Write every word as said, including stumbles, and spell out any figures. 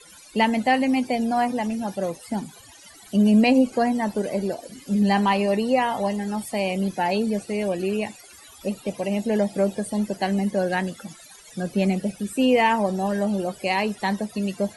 lamentablemente no es la misma producción. En mi México es natural, la mayoría, bueno, no sé, en mi país, yo soy de Bolivia, este, por ejemplo, los productos son totalmente orgánicos, no tienen pesticidas o no los, los que hay, tantos químicos